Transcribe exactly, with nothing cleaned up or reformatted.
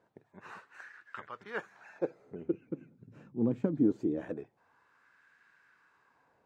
Kapatıyor. Ulaşamıyorsun yani.